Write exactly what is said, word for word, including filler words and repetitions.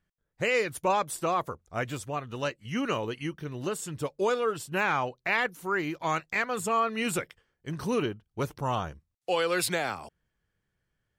Hey, it's Bob Stauffer. I just wanted to let you know that you can listen to Oilers Now ad-free on Amazon Music, included with Prime. Oilers Now.